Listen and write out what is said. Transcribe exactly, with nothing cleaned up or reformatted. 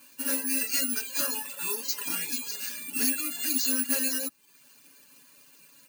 in the Gulf Coast breeze, little piece of heaven.